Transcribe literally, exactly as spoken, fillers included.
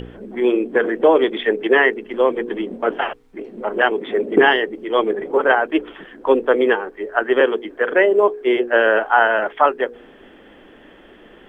di un territorio di centinaia di chilometri quadrati, parliamo di centinaia di chilometri quadrati contaminati a livello di terreno e eh, a falde